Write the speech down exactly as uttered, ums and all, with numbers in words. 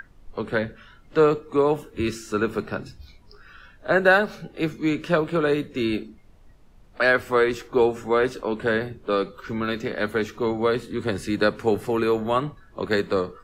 Okay, the growth is significant. And then if we calculate the average growth rate, okay, the cumulative average growth rate, you can see that portfolio one, okay, the